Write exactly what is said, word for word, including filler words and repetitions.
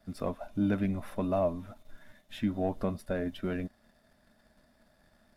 of Living for Love, she walked on stage wearing